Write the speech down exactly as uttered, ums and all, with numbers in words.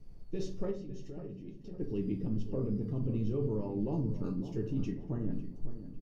This pricing strategy typically becomes part of the company's overall long-term strategic plan.